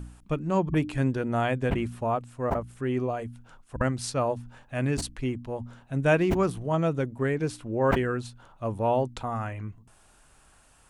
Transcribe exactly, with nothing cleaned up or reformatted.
But nobody can deny that he fought for a free life for himself and his people, and that he was one of the greatest warriors of all time.